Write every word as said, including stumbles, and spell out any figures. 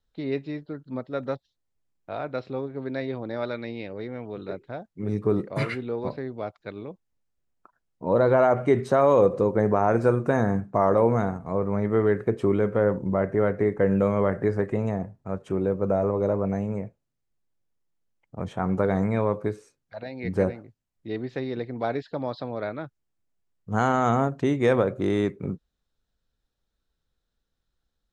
कि ये चीज़ तो मतलब दस, हाँ दस लोगों के बिना ये होने वाला नहीं है, वही मैं बोल रहा था कि बिल्कुल। और भी लोगों से भी बात कर लो। और अगर आपकी इच्छा हो तो कहीं बाहर चलते हैं पहाड़ों में, और वहीं पे बैठ के चूल्हे पे बाटी वाटी कंडों में बाटी सेकेंगे, और चूल्हे पे दाल वगैरह बनाएंगे, और शाम तक आएंगे वापस। करेंगे जा करेंगे, ये भी सही है, लेकिन बारिश का मौसम हो रहा है ना। हाँ हाँ, ठीक है बाकी।